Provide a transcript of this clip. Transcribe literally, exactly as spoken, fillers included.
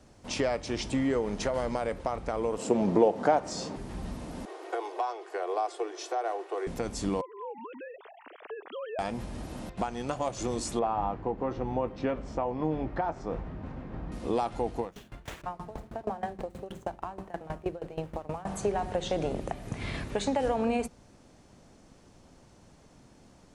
Ceea ce știu eu, în cea mai mare parte a lor sunt blocați în bancă la solicitarea autorităților. Banii n-au ajuns la Cocoș în mod cert sau nu în casă la Cocoș. A fost permanent o sursă alternativă de informații la președinte. Președintele României